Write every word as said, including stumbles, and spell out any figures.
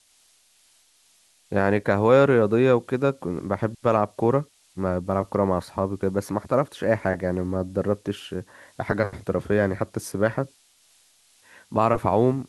يعني كهواية رياضية وكده كن- بحب ألعب كورة. ما بلعب كورة مع أصحابي كده، بس ما احترفتش أي حاجة، يعني ما اتدربتش أي حاجة احترافية، يعني حتى السباحة. بعرف أعوم